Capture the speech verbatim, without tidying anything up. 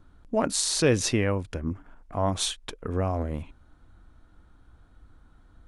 "What says he of them?" asked Raleigh.